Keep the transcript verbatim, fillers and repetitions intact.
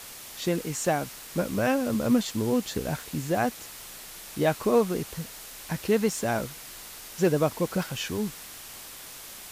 של עשיו. מה, מה המשמעות של אחיזת יעקב את עקב עשיו? זה דבר כל כך חשוב.